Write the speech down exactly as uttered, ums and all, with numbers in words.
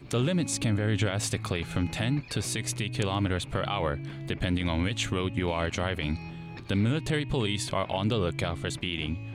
The limits can vary drastically from ten to sixty kilometers per hour, depending on which road you are driving. The military police are on the lookout for speeding.